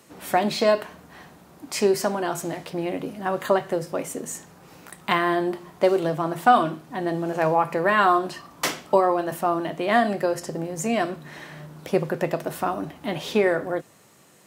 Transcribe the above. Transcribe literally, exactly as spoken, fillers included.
friendship to someone else in their community. And I would collect those voices. And they would live on the phone. And then when as I walked around, or when the phone at the end goes to the museum, people could pick up the phone and hear where